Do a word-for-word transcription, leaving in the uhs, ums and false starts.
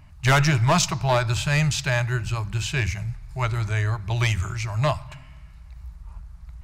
Judges must apply the same standards of decision, whether they are believers or not.